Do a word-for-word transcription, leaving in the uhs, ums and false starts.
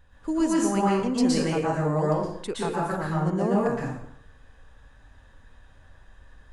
Who is going into the other world to overcome the Norka?